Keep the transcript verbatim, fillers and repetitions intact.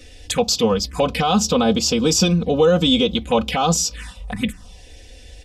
Top Stories podcast on A B C Listen or wherever you get your podcasts, and hit